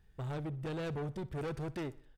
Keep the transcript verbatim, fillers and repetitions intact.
महाविद्यालयाभोवती फिरत होते